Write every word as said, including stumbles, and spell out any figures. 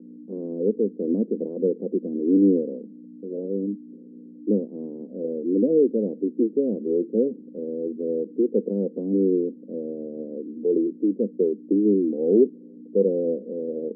A je to, čo máte práve kapitán juniorov. No a e, mnohí teda tušíte a viete, e, že tieto traja páni e, boli súčasťou tímov, ktoré e,